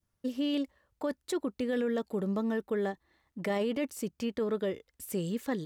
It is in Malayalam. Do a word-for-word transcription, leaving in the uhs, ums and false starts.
ഡൽഹിയിൽ കൊച്ചുകുട്ടികളുള്ള കുടുംബങ്ങൾക്കുള്ള ഗൈഡഡ് സിറ്റി ടൂറുകൾ സേഫ് അല്ല.